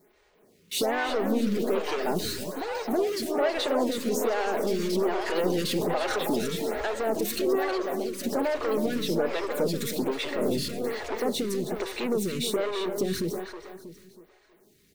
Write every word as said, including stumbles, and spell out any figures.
שהיה מלביטי קרש, אבל ברגע שלא בפליסיה מיד אחרי שמחובר החשמל, אז התפקיד פתאום היה כמובן שהוא מאבד קצת בתפקידים שכאלה. מצד שהתפקיד הזה של טכנית